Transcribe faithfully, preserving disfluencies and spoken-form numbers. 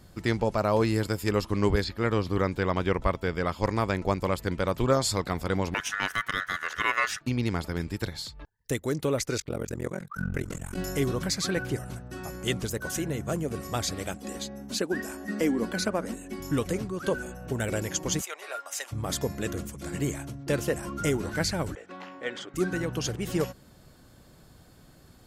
El tiempo para hoy es de cielos con nubes y claros durante la mayor parte de la jornada. En cuanto a las temperaturas, alcanzaremos máximas de treinta y dos grados y mínimas de veintitrés. Te cuento las tres claves de mi hogar. Primera, Eurocasa Selección. Ambientes de cocina y baño de los más elegantes. Segunda, Eurocasa Babel. Lo tengo todo. Una gran exposición y el almacén más completo en fontanería. Tercera, Eurocasa Outlet. En su tienda y autoservicio